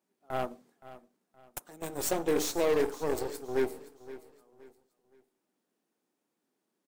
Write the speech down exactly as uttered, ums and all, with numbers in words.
Um, um, um, and then the sundew slowly closes the leaf.